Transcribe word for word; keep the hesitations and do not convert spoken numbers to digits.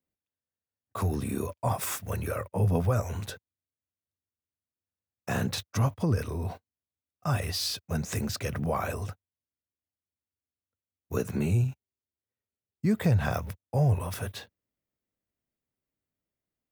cool you off when you're overwhelmed, and drop a little ice when things get wild. With me, you can have all of it.